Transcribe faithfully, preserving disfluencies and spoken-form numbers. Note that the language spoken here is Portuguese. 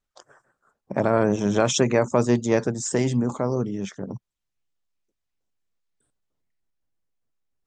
Era, já cheguei a fazer dieta de seis mil calorias, cara.